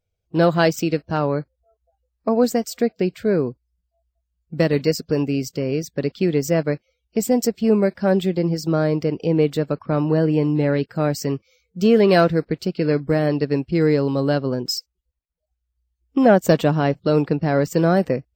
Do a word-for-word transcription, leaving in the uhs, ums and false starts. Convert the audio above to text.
no high seat of power. Or was that strictly true? Better disciplined these days, but acute as ever, his sense of humor conjured in his mind an image of a Cromwellian Mary Carson, dealing out her particular brand of imperial malevolence. Not such a high-flown comparison either,